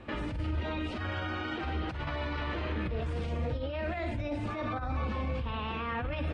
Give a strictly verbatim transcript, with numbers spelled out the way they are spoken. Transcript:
This irresistible Paris